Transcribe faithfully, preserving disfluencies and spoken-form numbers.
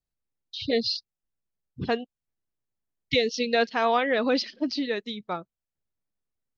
确实很典型的台湾人会想去的地方。